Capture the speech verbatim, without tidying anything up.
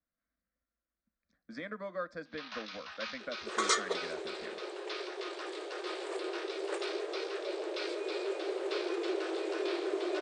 Xander Bogaerts has been the worst. I think that's what he was trying to get at there, too.